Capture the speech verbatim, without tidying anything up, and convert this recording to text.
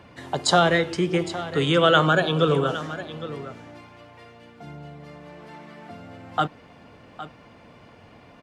अच्छा आ रहा है, ठीक है। तो ये वाला हमारा एंगल होगा, हमारा एंगल होगा। अब अब